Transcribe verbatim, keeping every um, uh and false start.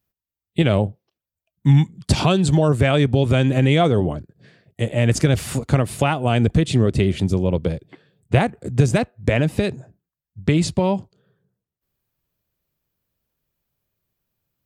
you know, m- tons more valuable than any other one. And, and it's going to f- kind of flatline the pitching rotations a little bit. That does that benefit baseball?